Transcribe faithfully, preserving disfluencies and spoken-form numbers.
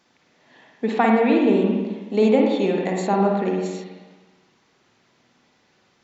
Refinery Lane, Leyden Hill and Summer Place.